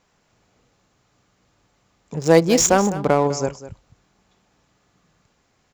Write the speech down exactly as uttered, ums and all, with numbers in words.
зайди сам в браузер